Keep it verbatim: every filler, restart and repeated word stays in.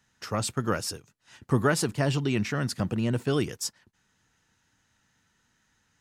Trust Progressive. Progressive Casualty Insurance Company and Affiliates.